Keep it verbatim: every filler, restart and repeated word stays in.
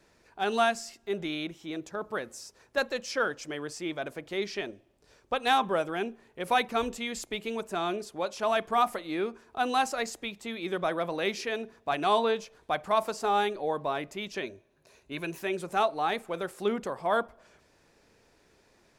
unless indeed he interprets, that the church may receive edification. But now, brethren, if I come to you speaking with tongues, what shall I profit you, unless I speak to you either by revelation, by knowledge, by prophesying, or by teaching? Even things without life, whether flute or harp,